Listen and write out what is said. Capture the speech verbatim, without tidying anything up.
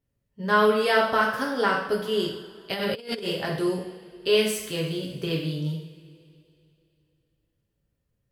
ꯅꯥꯎꯔꯤꯌꯥ ꯄꯥꯈꯪ ꯂꯥꯛꯄꯒꯤ M L A ꯑꯗꯨ ꯑꯦꯁ ꯀꯦꯔꯤ ꯗꯦꯕꯤꯅꯤ꯫